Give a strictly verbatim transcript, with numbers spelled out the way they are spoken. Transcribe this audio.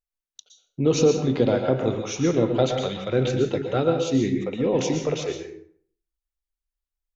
No s'aplicarà cap reducció en el cas que la diferència detectada siga inferior al cinc per cent.